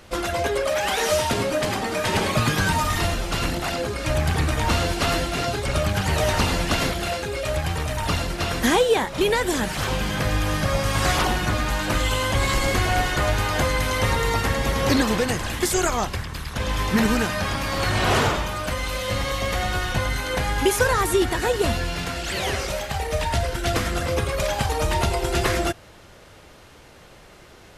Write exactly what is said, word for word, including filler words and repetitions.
هيا لنذهب. إنه بنت، بسرعة من هنا. بسرعة زي، تغير.